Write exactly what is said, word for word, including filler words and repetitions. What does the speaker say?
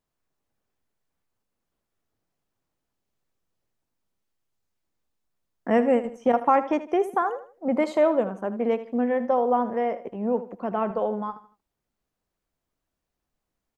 Evet ya, fark ettiysen bir de şey oluyor mesela Black Mirror'da olan ve yuh bu kadar da olmaz